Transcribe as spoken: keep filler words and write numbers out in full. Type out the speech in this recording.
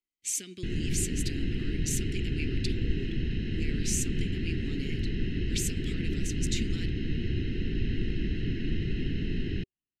some belief system or something that we were told, where something that we wanted, or some part of us was too much.